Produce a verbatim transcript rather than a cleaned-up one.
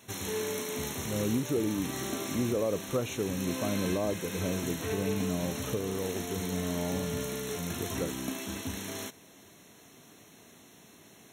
You know, usually use a lot of pressure when you find a log that has the grain all curled, you know, and it's just like